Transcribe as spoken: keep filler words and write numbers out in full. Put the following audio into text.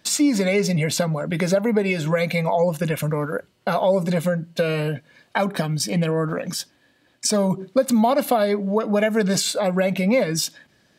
C's and A's in here somewhere because everybody is ranking all of the different order, uh, all of the different uh, outcomes in their orderings. So let's modify wh whatever this uh, ranking is